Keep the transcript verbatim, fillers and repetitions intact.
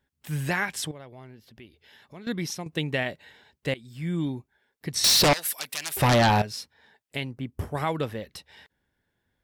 That's what I wanted it to be. I wanted it to be something that that you could self-identify as and be proud of it.